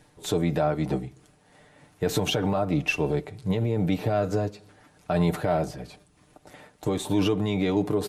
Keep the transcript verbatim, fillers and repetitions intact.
otcovi Dávidovi. Ja som však mladý človek, neviem vychádzať ani vchádzať. Tvoj služobník je uprostred